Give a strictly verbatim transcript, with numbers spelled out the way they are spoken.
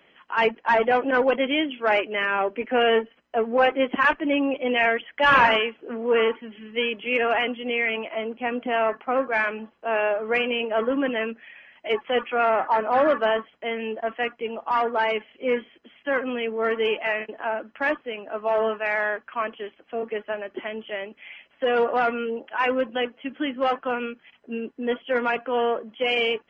I, I don't know what it is right now, because what is happening in our skies with the geoengineering and chemtrail programs uh, raining aluminum, et cetera, on all of us and affecting all life is certainly worthy and uh, pressing of all of our conscious focus and attention. So um, I would like to please welcome Mister Michael J.